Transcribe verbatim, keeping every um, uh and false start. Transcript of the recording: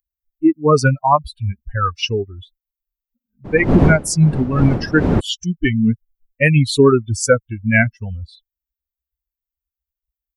It was an obstinate pair of shoulders. They could not seem to learn the trick of stooping with any sort of deceptive naturalness.